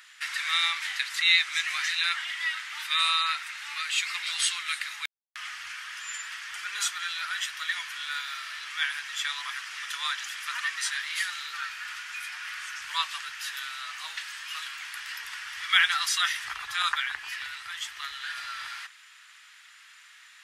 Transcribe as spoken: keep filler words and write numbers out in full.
اهتمام ترتيب من وإلى، فشكر موصول لك أخوي. بالنسبة للأنشطة اليوم في المعهد إن شاء الله راح يكون متواجد في الفترة المسائية مراقبة أو بمعنى أصح متابعة الأنشطة